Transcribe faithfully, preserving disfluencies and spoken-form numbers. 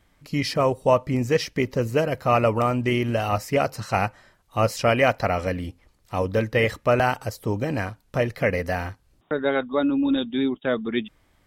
کې شاوخوا پنځه شپېته زره کاله وړاندې له آسیا څخه استرالیا ته راغلي او دلته خپله استوګنه پیل کړې ده. دغه دوه نومونه دوی ورته ابوریجن